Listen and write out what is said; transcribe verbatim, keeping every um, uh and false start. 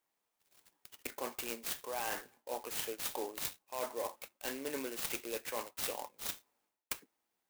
It contains grand orchestral scores, hard rock, and minimalistic electronic songs.